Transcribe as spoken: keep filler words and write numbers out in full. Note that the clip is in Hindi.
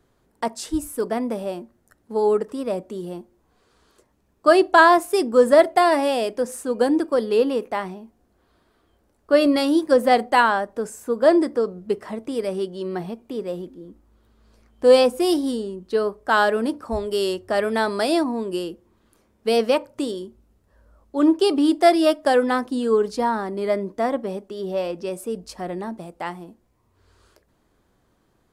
अच्छी सुगंध है, वो उड़ती रहती है। कोई पास से गुजरता है तो सुगंध को ले लेता है, कोई नहीं गुजरता तो सुगंध तो बिखरती रहेगी, महकती रहेगी। तो ऐसे ही जो कारुणिक होंगे, करुणामय होंगे, वे व्यक्ति, उनके भीतर यह करुणा की ऊर्जा निरंतर बहती है, जैसे झरना बहता है।